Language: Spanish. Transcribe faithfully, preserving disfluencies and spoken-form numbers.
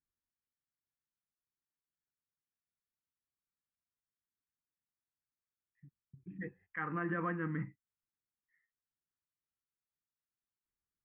Carnal, ya báñame.